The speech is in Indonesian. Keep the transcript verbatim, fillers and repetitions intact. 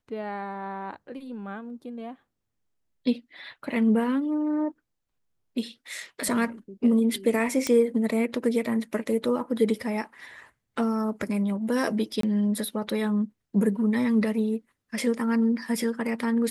Ada lima mungkin ya. Ih, keren banget. Ih, sangat Keren juga sih. menginspirasi sih sebenarnya itu kegiatan seperti itu. Aku jadi kayak eh, pengen nyoba bikin sesuatu yang berguna yang dari hasil tangan, hasil karya tanganku